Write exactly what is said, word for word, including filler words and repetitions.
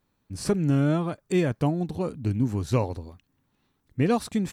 Sumner et attendre de nouveaux ordres. Mais lorsqu'une